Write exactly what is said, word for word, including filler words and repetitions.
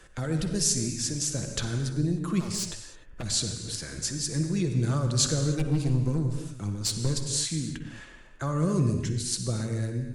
Our intimacy since that time has been increased by circumstances, and we have now discovered that we can both almost best suit our own interests by an